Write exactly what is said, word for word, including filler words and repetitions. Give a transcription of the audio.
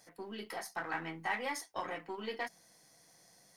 repúblicas parlamentarias o repúblicas